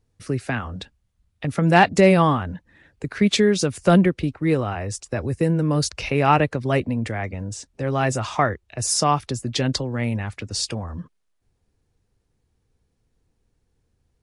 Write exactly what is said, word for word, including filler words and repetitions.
found. And from that day on, the creatures of Thunder Peak realized that within the most chaotic of lightning dragons, there lies a heart as soft as the gentle rain after the storm.